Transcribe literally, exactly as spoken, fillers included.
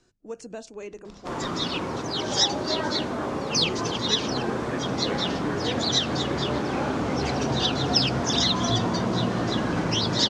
What's the best way to comply?